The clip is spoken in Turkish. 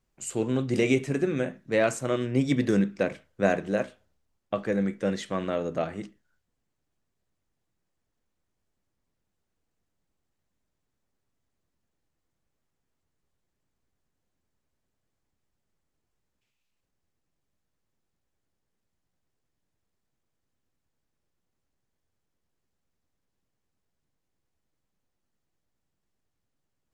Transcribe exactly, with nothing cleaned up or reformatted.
sorunu dile getirdin mi? Veya sana ne gibi dönütler verdiler? Akademik danışmanlar da dahil.